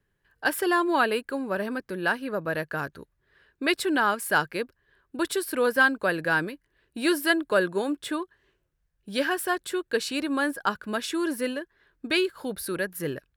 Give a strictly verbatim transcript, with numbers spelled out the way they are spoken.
اسلام علیکم ورحمۃ اللہ وبرکاتہ مےٚ چھُ ناو ساقب بہٕ چھُس روزان کۄلگامہِ یُس زن کۄلگوم چھُ یہِ ہسا چھُ کٔشیٖرِ منٛز اکھ مشہوٗر ضلع بیٚیہِ خوٗبصوٗرت ضلع۔